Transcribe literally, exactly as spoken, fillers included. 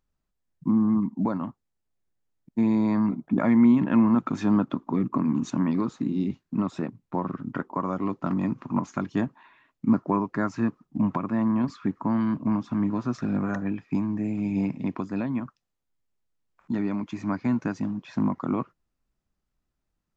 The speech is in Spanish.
Mm, bueno, em, a mí en una ocasión me tocó ir con mis amigos y no sé, por recordarlo también, por nostalgia, me acuerdo que hace un par de años fui con unos amigos a celebrar el fin de, eh, pues, del año y había muchísima gente, hacía muchísimo calor